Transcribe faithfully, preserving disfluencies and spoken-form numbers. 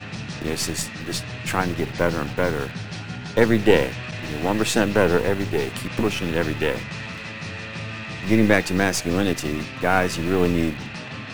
You know, it's just, just trying to get better and better every day. You know, one percent better every day. Keep pushing it every day. Getting back to masculinity, guys, you really need